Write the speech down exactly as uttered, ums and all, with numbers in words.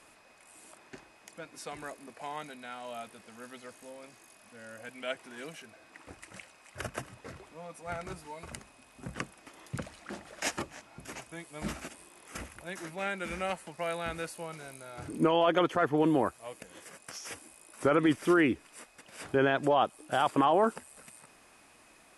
Spent the summer up in the pond, and now uh, that the rivers are flowing, they're heading back to the ocean. Well, let's land this one. I think them. I think we've landed enough. We'll probably land this one and. Uh... No, I got to try for one more. Okay. That'll be three. Then at what? Half an hour?